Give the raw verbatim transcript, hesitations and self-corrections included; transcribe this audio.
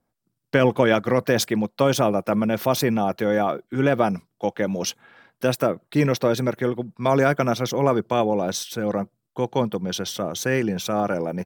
pelko ja groteski, mutta toisaalta tämmöinen fasinaatio ja ylevän kokemus. Tästä kiinnostaa esimerkiksi, kun mä olin aikanaan Olavi Paavolais-seuran kokoontumisessa Seilin saarella, niin